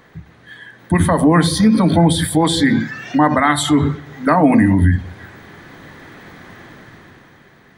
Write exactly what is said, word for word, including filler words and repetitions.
Por favor, sintam como se fosse um abraço da Uniuv.